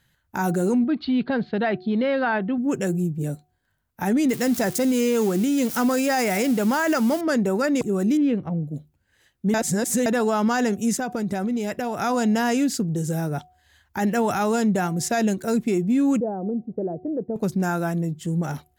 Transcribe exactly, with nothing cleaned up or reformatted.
a garin Bichi kan sadaki naira dubu ɗari biyar. Aminu Ɗantata ne waliyin amarya yayin da Malam Mamman Daura ne waliyin ango. Ministan sadarwa Malam Isa Fantamini ya ɗaura auren na Yusuf da Zara. An ɗaura auren da misalin ƙarfe biyu da minti talatin da takwas na ranar Juma'a.